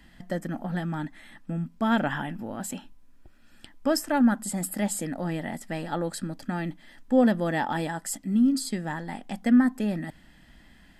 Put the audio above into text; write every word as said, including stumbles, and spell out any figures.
näyttäytynyt olemaan mun parhain vuosi. Posttraumaattisen stressin oireet vei aluksi mut noin puolen vuoden ajaksi niin syvälle, että mä tiennyt,